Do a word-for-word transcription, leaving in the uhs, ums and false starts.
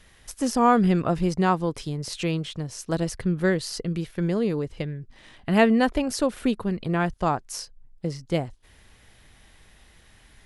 Let's disarm him of his novelty and strangeness. Let us converse and be familiar with him, and have nothing so frequent in our thoughts as death.